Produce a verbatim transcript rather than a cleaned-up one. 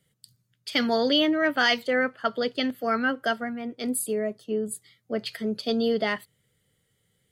Timoleon revived a republican form of government in Syracuse, which continued after.